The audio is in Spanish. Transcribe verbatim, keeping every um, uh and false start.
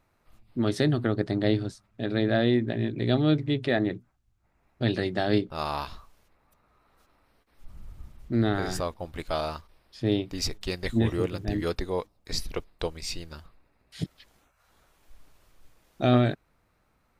Moisés no creo que tenga hijos. El rey David, Daniel, digamos que, que Daniel. O el rey David. Ah, esa Nah, estaba complicada. sí, Dice, ¿quién descubrió el definitivamente. antibiótico streptomicina? A ver,